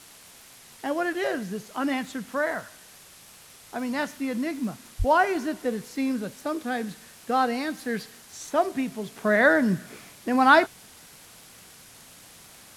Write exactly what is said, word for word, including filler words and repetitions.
And what it is, this unanswered prayer. I mean, that's the enigma. Why is it that it seems that sometimes God answers some people's prayer, and then when I